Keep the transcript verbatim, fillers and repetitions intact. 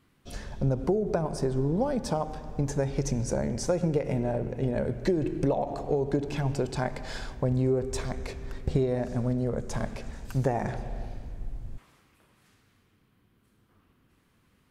And the ball bounces right up into the hitting zone, so they can get in a, you know, a good block or a good counter-attack when you attack here and when you attack there.